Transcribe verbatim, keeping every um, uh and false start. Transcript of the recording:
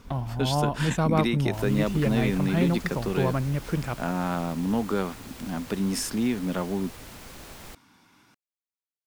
Греки — это необыкновенные люди, которые много принесли в мировую